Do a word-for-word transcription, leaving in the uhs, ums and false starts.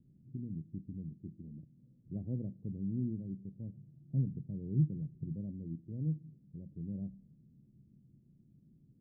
muchísimo, muchísimo, muchísimo más. Las obras, como muy bien ha dicho Juan, han empezado hoy con las primeras mediciones, con las primeras